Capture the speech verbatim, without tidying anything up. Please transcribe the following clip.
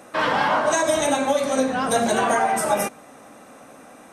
Wala ba yung anak mo? Ikaw na parang